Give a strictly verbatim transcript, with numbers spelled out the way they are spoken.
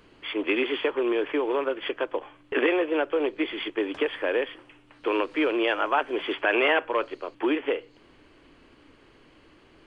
Οι συντηρήσεις έχουν μειωθεί ογδόντα τοις εκατό. Δεν είναι δυνατόν επίσης οι παιδικές χαρές, των οποίων η αναβάθμιση στα νέα πρότυπα που ήρθε